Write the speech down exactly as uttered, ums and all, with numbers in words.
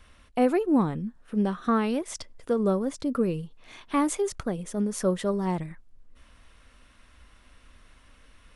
Everyone, from the highest to the lowest degree, has his place on the social ladder.